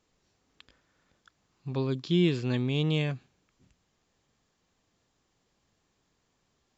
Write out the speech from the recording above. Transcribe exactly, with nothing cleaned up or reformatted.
благие знамения